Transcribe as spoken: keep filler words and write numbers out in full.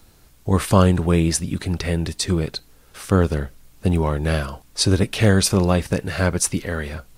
or find ways that you can tend to it further than you are now, so that it cares for the life that inhabits the area.